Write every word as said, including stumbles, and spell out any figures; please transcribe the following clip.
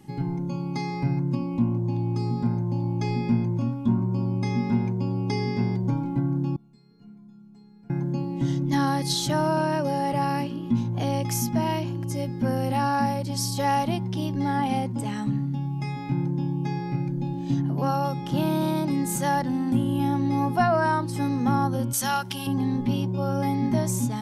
Not sure what I expected, but I just try to keep my head down. I walk in and suddenly I'm overwhelmed from all the talking and people in the sound.